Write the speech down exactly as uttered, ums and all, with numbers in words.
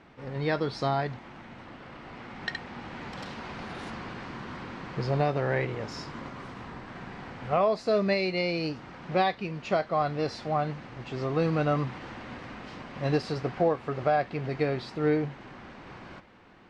And the other side is another radius. I also made a vacuum chuck on this one, which is aluminum, and this is the port for the vacuum that goes through.